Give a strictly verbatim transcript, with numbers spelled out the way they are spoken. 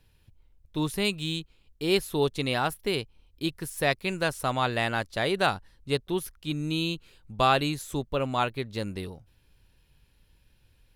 तुसें गी एह् सोचने आस्तै इक सैकंड दा समां लैना चाहिदा जे तुस किन्नी बारी सुपरमार्केट जंदे ओ।